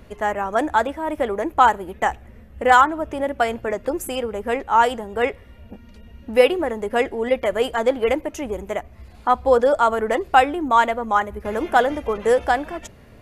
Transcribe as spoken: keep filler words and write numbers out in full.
சீதாராமன் அதிகாரிகளுடன் பார்வையிட்டார். ராணுவத்தினர் பயன்படுத்தும் சீருடைகள், ஆயுதங்கள், வெடிமருந்துகள் உள்ளிட்டவை அதில் இடம்பெற்று இருந்தன. அப்போது அவருடன் பள்ளி மாணவ மாணவிகளும் கலந்து கொண்டு கண்காட்சி